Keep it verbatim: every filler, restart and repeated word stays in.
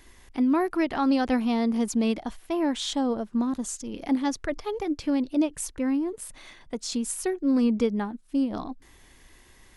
And Margaret, on the other hand, has made a fair show of modesty and has pretended to an inexperience that she certainly did not feel.